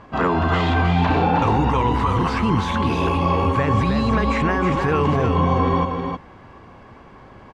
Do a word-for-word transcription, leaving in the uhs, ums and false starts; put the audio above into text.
Rudolf Hrušínský ve výjimečném filmu